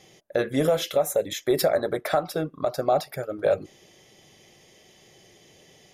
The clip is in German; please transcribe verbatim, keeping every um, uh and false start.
Elvira Strasser, die später eine bekannte Mathematikerin werden